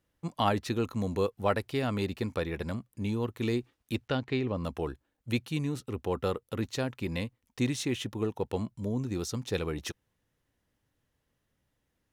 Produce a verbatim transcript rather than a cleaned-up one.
ആഴ്ചകൾക്ക് മുമ്പ് വടക്കേ അമേരിക്കൻ പര്യടനം ന്യൂയോർക്കിലെ ഇത്താക്കയിൽ വന്നപ്പോൾ വിക്കിന്യൂസ് റിപ്പോർട്ടർ റിച്ചാർഡ് കിന്നെ തിരുശേഷിപ്പുകൾക്കൊപ്പം മൂന്ന് ദിവസം ചെലവഴിച്ചു.